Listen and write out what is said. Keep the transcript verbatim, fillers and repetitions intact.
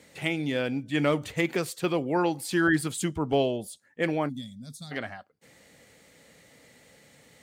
Tanya, you know, take us to the World Series of Super Bowls in one game. That's not going to happen.